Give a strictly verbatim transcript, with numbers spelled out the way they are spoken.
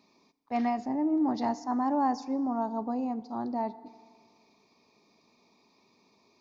به نظرم این مجسمه رو از روی مراقبای امتحان در